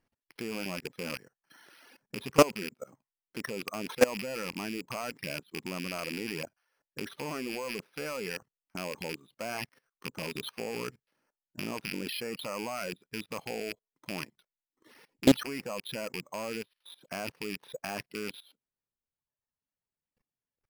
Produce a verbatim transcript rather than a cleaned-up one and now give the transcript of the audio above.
feeling like a failure. It's appropriate, though, because on Sail Better, my new podcast with Lemonada Media, exploring the world of failure, how it holds us back, propels us forward, and ultimately shapes our lives, is the whole point. Each week I'll chat with artists, athletes, actors,